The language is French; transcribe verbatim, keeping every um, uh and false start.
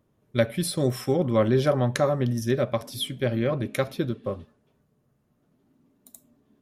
La cuisson au four doit légèrement caraméliser la partie supérieure des quartiers de pomme.